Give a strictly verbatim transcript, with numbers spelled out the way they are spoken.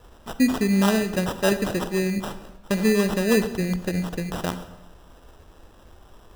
He could not have done such a thing, but he was always doing something like that.